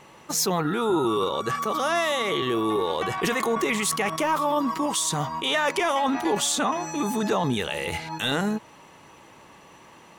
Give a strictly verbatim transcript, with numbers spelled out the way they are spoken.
sont lourdes, très lourdes. Je vais compter jusqu'à quarante pour cent. Et à quarante pour cent, vous dormirez. Un,